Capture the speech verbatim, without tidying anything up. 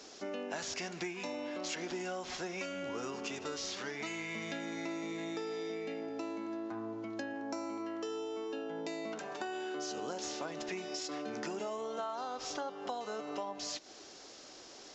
as can be, trivial thing will keep us free. So let's find peace in good old love, stop all the bombs.